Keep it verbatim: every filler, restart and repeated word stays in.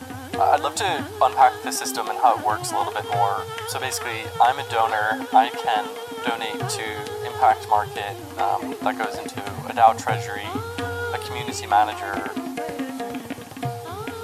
I'd love to unpack the system and how it works a little bit more. So basically, I'm a donor. I can donate to Impact Market. Um, that goes into a DAO treasury, a community manager,